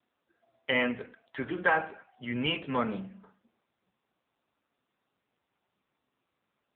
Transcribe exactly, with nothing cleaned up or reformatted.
And to do that, you need money.